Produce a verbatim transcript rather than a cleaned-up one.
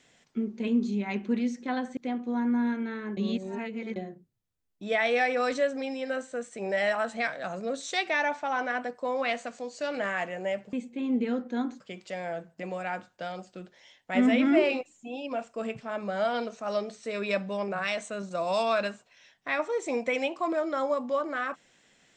Entendi. Aí por isso que ela se tempo lá na, na Instagram. E aí, aí hoje as meninas, assim, né? Elas, rea- elas não chegaram a falar nada com essa funcionária, né? Estendeu tanto. Porque que tinha demorado tanto, tudo. Mas aí veio Uhum. em cima, ficou reclamando, falando se eu ia abonar essas horas. Aí eu falei assim, não tem nem como eu não abonar,